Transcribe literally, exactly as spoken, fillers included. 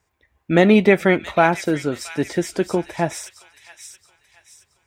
Many different classes of statistical tests